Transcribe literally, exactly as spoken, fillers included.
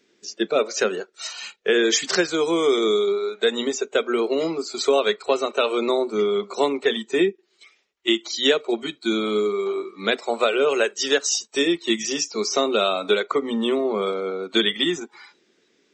N'hésitez pas à vous servir. Euh, je suis très heureux euh, d'animer cette table ronde ce soir avec trois intervenants de grande qualité et qui a pour but de mettre en valeur la diversité qui existe au sein de la, de la communion euh, de l'Église.